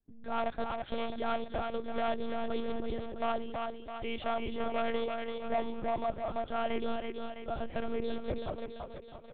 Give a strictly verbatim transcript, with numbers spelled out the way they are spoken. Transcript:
तेषां